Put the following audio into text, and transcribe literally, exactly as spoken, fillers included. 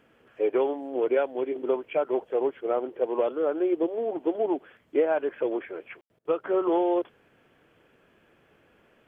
ሄደውም ወዲያም ወዲህም ብለው ብቻ ዶክተሮች ምናምን ተብሏል። እነዚህ በሙሉ በሙሉ የኢህአዴግ ሰዎች ናቸው። በክህሎት